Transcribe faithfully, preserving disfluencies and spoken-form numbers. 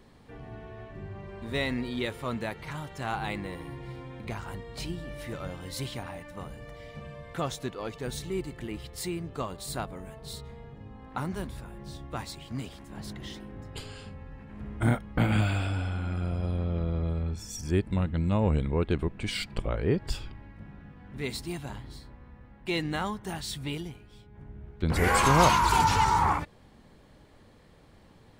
Wenn ihr von der Charta eine Garantie für eure Sicherheit wollt, kostet euch das lediglich zehn Gold Sovereigns. Andernfalls weiß ich nicht, was geschieht. Äh, äh, seht mal genau hin. Wollt ihr wirklich Streit? Wisst ihr was? Genau das will ich. Den sollst du haben.